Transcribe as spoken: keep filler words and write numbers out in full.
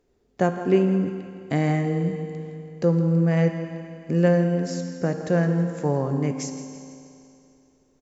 doubling and Domain Learn pattern for next.